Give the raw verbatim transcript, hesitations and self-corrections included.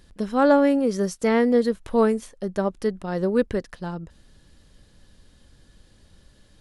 The following is the standard of points adopted by the Whippet Club.